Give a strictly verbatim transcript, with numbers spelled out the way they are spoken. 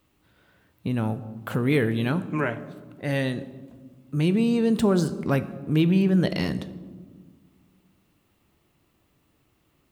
you know, career, you know? Right. And maybe even towards, like, maybe even the end.